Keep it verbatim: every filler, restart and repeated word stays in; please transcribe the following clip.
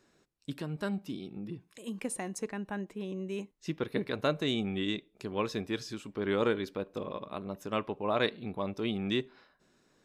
I cantanti indie. In che senso i cantanti indie? Sì, perché il cantante indie che vuole sentirsi superiore rispetto al nazional popolare in quanto indie